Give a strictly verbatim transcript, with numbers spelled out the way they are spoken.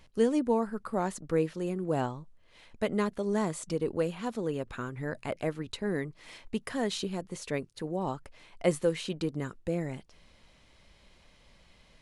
Lily bore her cross bravely and well, but not the less did it weigh heavily upon her at every turn, because she had the strength to walk as though she did not bear it.